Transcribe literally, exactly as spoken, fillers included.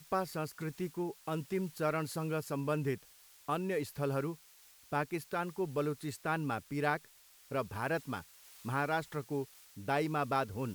हडप्पा संस्कृतिको अन्तिम चरणसँग सम्बन्धित अन्य स्थलहरू पाकिस्तानको बलुचिस्तानमा पिराक र भारतमा महाराष्ट्रको दाइमाबाद हुन्।